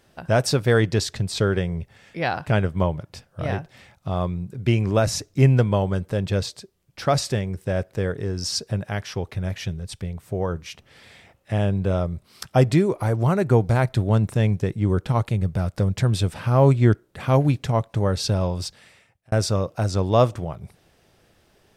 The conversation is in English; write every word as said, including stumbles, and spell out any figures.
That's a very disconcerting yeah. kind of moment, right? Yeah. Um, being less in the moment than just trusting that there is an actual connection that's being forged. And um, I do, I want to go back to one thing that you were talking about, though, in terms of how you're, how we talk to ourselves as a, as a loved one.